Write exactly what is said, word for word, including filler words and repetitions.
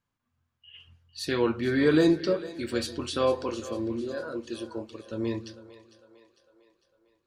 Se volvió violento y fue expulsado por su familia ante su comportamiento.